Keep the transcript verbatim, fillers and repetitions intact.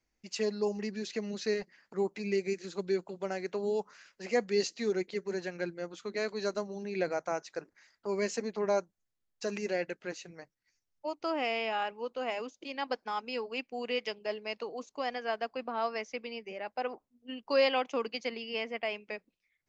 पीछे लोमड़ी भी उसके मुंह से रोटी ले गई थी उसको बेवकूफ बना के, तो वो उसकी क्या बेइज्जती हो रखी है पूरे जंगल में। अब उसको क्या है, कोई ज्यादा मुंह नहीं लगाता आजकल, तो वैसे भी थोड़ा चल ही रहा है डिप्रेशन में। वो तो है यार, वो तो है, उसकी ना बदनामी हो गई पूरे जंगल में, तो उसको है ना ज्यादा कोई भाव वैसे भी नहीं दे रहा, पर कोयल और छोड़ के चली गई ऐसे टाइम पे।